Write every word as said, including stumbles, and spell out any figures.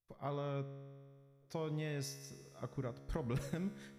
ale to nie jest akurat problem,